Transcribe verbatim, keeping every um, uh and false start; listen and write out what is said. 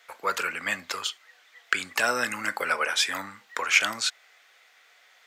Cuatro elementos, pintada en una colaboración por Jans